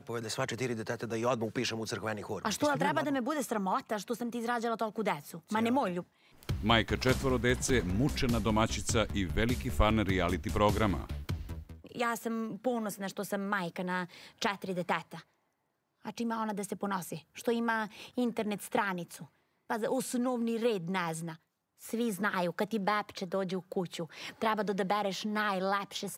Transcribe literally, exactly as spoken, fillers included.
Povede sva četiri deteta da i odmah upišem u crkveni hor. A što, ali treba da me bude sramota što sam ti izrađala toliko decu? Ma ne moj ljub. Majka četvoro dece, mučena domaćica i veliki fan reality programa. Ja sam ponosna što sam majka na četiri deteta. A čime ona da se ponosi? Što ima internet stranicu. Pa za osnovni red ne zna. Svi znaju, kad ti bebče dođe u kuću, treba da odabereš najlepše